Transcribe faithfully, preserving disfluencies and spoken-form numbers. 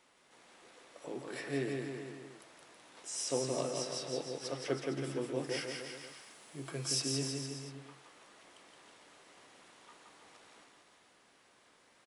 Okay, so nice, so, such a beautiful watch. You can see